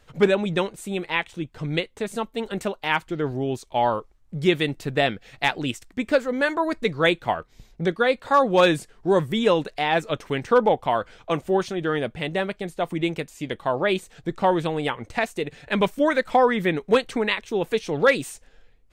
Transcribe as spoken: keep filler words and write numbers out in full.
but then we don't see him actually commit to something until after the rules are given to them, at least. Because remember with the Grey car, the Grey car was revealed as a twin-turbo car. Unfortunately, during the pandemic and stuff, we didn't get to see the car race. The car was only out and tested, and before the car even went to an actual official race,